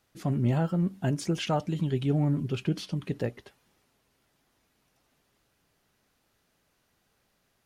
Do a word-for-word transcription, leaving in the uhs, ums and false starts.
Von mehreren einzelstaatlichen Regierungen unterstützt und gedeckt.